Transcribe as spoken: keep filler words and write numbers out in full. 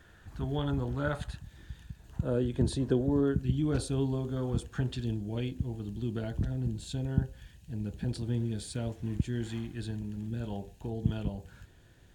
The one on the left, uh, you can see the word, the U S O logo was printed in white over the blue background in the center, and the Pennsylvania South New Jersey is in metal, gold metal.